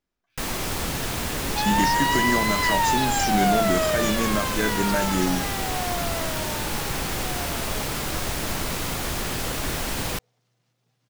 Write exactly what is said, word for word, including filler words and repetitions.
Il est plus connu en Argentine sous le nom de Jaime María de Mahieu.